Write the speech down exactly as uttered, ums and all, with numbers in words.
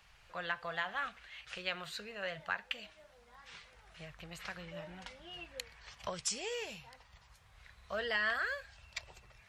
con la colada que ya hemos subido del parque. Mirad que me está ayudando. Oye, hola.